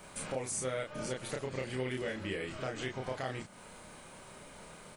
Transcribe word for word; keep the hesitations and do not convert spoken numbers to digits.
w Polsce z jakąś taką prawdziwą ligą N B A, także i chłopakami.